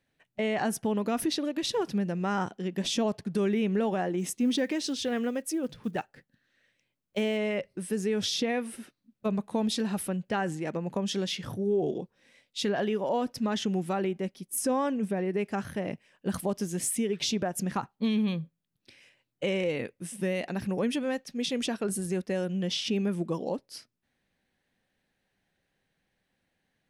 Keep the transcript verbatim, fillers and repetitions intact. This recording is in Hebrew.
אז פורנוגרפיה של רגשות מדמה רגשות גדולים לא ריאליסטיים שהקשר שלהם למציאות הוא דק. וזה יושב במקום של הפנטזיה, במקום של השחרור, של לראות משהו מובא לידי קיצון, ועל ידי כך לחוות איזה סיר רגשי בעצמך. Mm-hmm. ואנחנו רואים שבאמת מי שנמשך על זה זה יותר נשים מבוגרות.